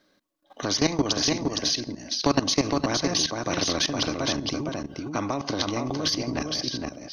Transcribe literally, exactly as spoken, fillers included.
Les llengües de signes, signes poden ser agrupades per relacions de parentiu amb altres llengües signades.